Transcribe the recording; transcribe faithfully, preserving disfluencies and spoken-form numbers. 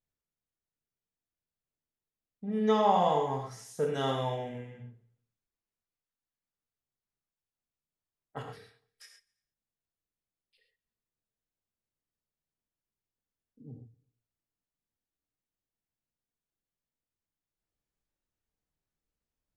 Nossa, não.